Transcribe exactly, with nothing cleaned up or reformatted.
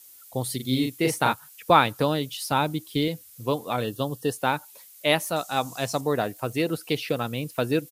conseguir testar. Tipo, ah, então a gente sabe que, vamos, aliás, vamos testar essa, essa abordagem, fazer os questionamentos, fazer